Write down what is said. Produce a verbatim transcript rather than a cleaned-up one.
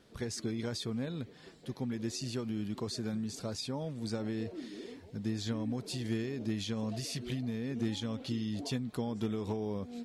presque irrationnelle, tout comme les décisions du, du conseil d'administration. Vous avez des gens motivés, des gens disciplinés, des gens qui tiennent compte de leur